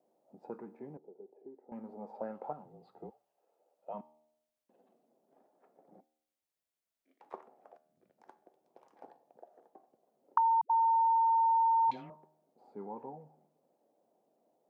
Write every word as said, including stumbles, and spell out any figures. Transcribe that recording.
And Cedric Juniper, the two trainers in the same pattern. That's cool. Um, Sewaddle.